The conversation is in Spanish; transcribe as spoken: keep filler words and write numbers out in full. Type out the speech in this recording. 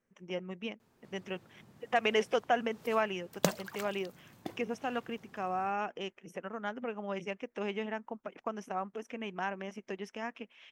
entendían muy bien. Dentro también es totalmente válido, totalmente válido. Que eso hasta lo criticaba eh, Cristiano Ronaldo, porque como decían que todos ellos eran compañeros, cuando estaban pues que Neymar, Messi, todos ellos que, ah, que